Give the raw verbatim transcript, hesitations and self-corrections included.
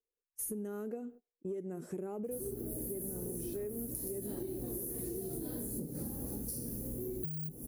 snaga, jedna hrabrost, jedna muževnost, jedna